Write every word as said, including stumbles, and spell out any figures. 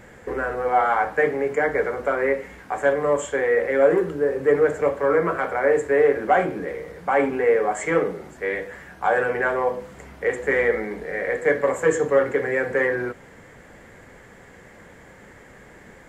Una nueva técnica que trata de hacernos eh, evadir de, de nuestros problemas a través del baile, baile evasión, se ha denominado este, este proceso por el que mediante el